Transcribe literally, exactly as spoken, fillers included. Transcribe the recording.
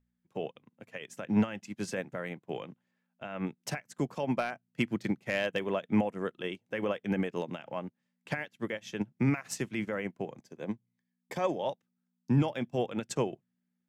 important. Okay, it's like ninety percent very important. Um, tactical combat, people didn't care. They were like moderately. They were like in the middle on that one. Character progression, massively very important to them. Co-op, not important at all.